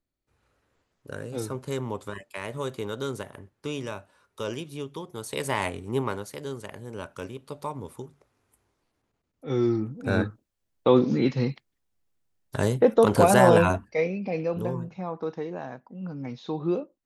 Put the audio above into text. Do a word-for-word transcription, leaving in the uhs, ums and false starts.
Đấy, Ừ. xong thêm một vài cái thôi thì nó đơn giản. Tuy là clip YouTube nó sẽ dài nhưng mà nó sẽ đơn giản hơn là clip top top một phút. Ừ. Đấy. Ừ, tôi cũng nghĩ thế. Đấy, Thế tốt còn thật quá ra rồi, là cái ngành ông đúng đang rồi. theo tôi thấy là cũng là ngành xu hướng.